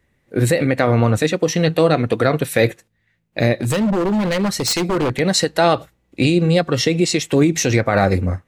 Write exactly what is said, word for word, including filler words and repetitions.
με τα μονοθέσια όπως είναι τώρα με το ground effect, ε, δεν μπορούμε να είμαστε σίγουροι ότι ένα setup ή μια προσέγγιση στο ύψος, για παράδειγμα,